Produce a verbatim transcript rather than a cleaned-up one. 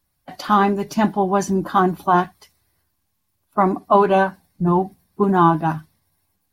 At that time the temple was in conflict from Oda Nobunaga.